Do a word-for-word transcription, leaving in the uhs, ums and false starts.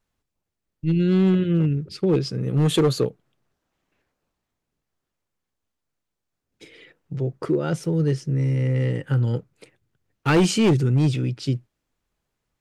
うーん、そうですね。面白そう。僕はそうですね。あの、アイシールドにじゅういちっ